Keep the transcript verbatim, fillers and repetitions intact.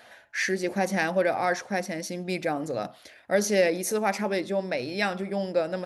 十几块钱或者二十块钱新币这样子了。而且一次的话，差不多也就每一样就用个那么